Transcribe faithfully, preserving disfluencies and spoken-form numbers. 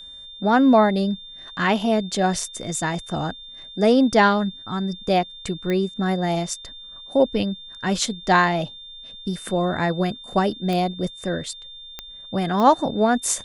One morning, I had just, as I thought, lain down on the deck to breathe my last, hoping I should die before I went quite mad with thirst, when all at once